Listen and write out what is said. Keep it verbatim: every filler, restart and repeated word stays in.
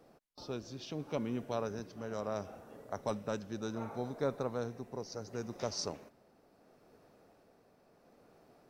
Só existe um caminho para a gente melhorar a qualidade de vida de um povo, que é através do processo da educação.